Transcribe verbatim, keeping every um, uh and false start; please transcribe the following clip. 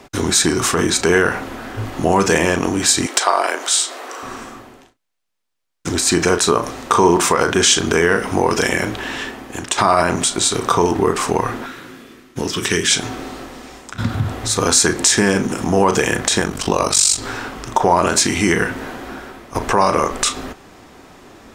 And we see the phrase there, more than, and we see times. And we see that's a code for addition there, more than, and times is a code word for multiplication. So I say ten more than ten plus the quantity here, a product